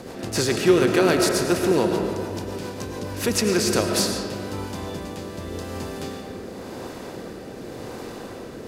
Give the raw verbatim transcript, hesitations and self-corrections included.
to secure the guides to the floor, fitting the stops,